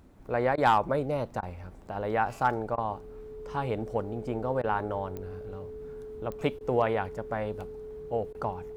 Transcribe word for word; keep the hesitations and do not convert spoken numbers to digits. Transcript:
ระยะยาวไม่แน่ใจครับแต่ระยะสั้นก็ถ้าเห็นผลจริงๆก็เวลานอนนะเราเราพลิกตัวอยากจะไปแบบโอบกอด